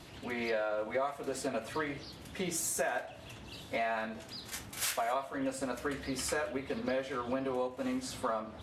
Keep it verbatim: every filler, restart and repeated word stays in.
We, uh, we offer this in a three-piece set, and by offering this in a three-piece set, we can measure window openings from